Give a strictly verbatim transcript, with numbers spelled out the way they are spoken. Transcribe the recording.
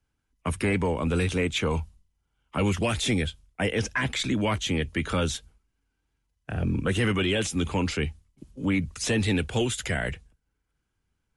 of Gaybo on the Late Late Show. I was watching it. I was actually watching it because, um, like everybody else in the country, we'd sent in a postcard